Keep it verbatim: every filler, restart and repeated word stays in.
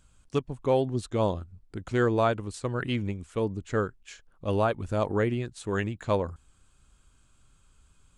The lip of gold was gone. The clear light of a summer evening filled the church, a light without radiance or any color.